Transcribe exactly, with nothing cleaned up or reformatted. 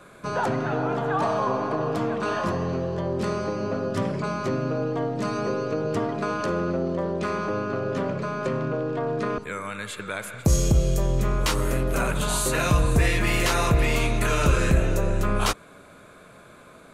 Shit back from worry about yourself, baby, I'll be good.